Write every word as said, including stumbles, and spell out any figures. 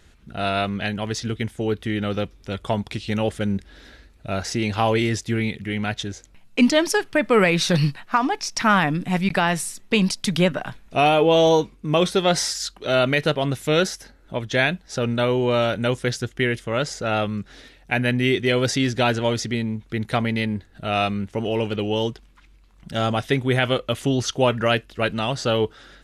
um, and obviously looking forward to you know the the comp kicking off and uh, seeing how he is during during matches. In terms of preparation, how much time have you guys spent together? Uh, well, most of us uh, met up on the first of Jan, so no uh, no festive period for us. Um, and then the, the overseas guys have obviously been been coming in um, from all over the world. Um, I think we have a, a full squad right right now, so